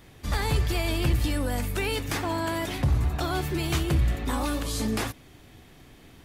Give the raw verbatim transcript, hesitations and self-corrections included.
I gave you every part of me. Now I wish I